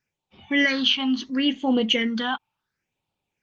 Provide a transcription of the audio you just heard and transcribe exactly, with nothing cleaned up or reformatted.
Relations Reform Agenda